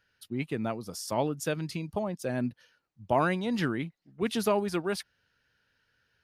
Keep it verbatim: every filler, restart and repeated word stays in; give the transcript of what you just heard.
week, and that was a solid seventeen points. And barring injury, which is always a risk